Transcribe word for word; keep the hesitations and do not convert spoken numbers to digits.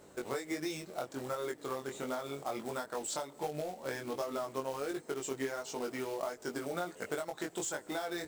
requerir al Tribunal Electoral Regional alguna causal como eh, notable abandono de deberes, pero eso queda sometido a este tribunal. Esperamos que esto se aclare